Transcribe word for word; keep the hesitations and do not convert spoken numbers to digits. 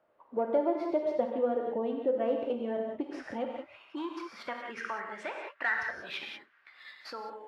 Whatever steps that you are going to write in your Pix script, each step is called as a transformation. So